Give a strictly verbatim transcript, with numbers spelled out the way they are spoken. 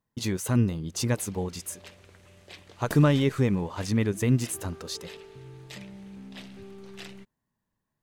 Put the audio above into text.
にじゅうさんねんいちがつ某日、白米 エフエム を始める前日譚として